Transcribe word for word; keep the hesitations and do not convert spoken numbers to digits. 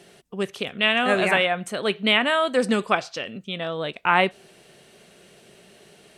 with Camp Nano oh, as yeah. I am to like Nano. There's no question, you know, like I